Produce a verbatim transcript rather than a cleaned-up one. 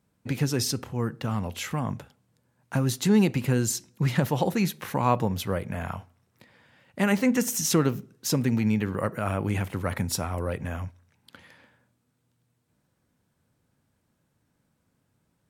because I support Donald Trump. I was doing it because we have all these problems right now. And I think that's sort of something we need to uh, we have to reconcile right now.